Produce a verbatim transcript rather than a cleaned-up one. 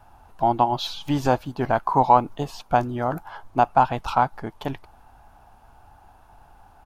L'indépendance vis-à-vis de la couronne espagnole n'apparaîtra que quelques